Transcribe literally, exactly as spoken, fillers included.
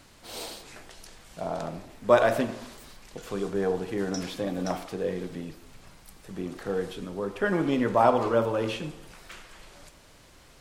Um, but I think hopefully you'll be able to hear and understand enough today to be to be encouraged in the Word. Turn with me in your Bible to Revelation.